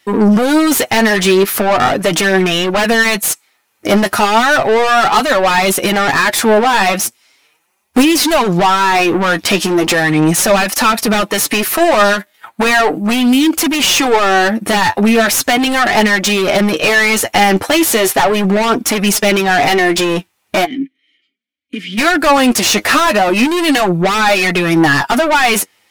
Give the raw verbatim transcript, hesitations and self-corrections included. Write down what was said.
lose energy for the journey, whether it's in the car or otherwise in our actual lives, we need to know why we're taking the journey. So I've talked about this before, where we need to be sure that we are spending our energy in the areas and places that we want to be spending our energy in. If you're going to Chicago, you need to know why you're doing that. Otherwise,